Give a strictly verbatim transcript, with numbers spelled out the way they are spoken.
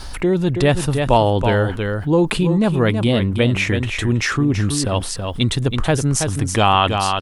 After the death of Balder, Loki never again ventured to intrude himself into the presence of the gods.